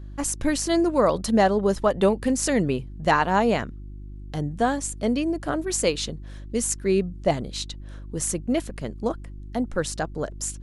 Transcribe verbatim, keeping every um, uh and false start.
Last person in the world to meddle with what don't concern me, that I am." And thus, ending the conversation, Miss Greeb vanished, with significant look and pursed-up lips.